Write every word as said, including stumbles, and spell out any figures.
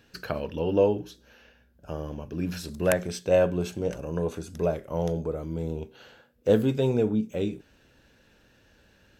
It's called Lolo's. Um, I believe it's a black establishment. I don't know if it's black owned, but I mean, everything that we ate